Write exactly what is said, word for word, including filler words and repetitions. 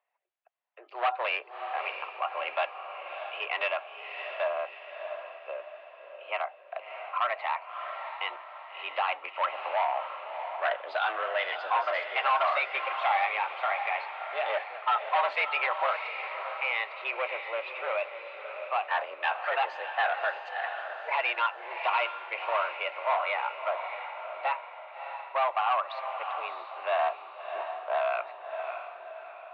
luckily, I mean, not luckily, but he ended up, the, the, he had a, a heart attack, and he died before he hit the wall. Right, it was unrelated to all the, the safety. And all the safety, I'm sorry, I mean, I'm sorry, guys. Yeah. yeah. Um, all the safety gear worked, and he would have lived through it, but had he not previously had a heart attack. Had he not died before he hit the wall, yeah. But that twelve hours between the, the